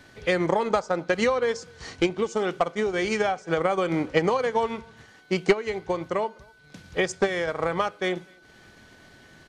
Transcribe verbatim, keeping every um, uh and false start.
en rondas anteriores, incluso en el partido de ida celebrado en, en Oregón, y que hoy encontró este remate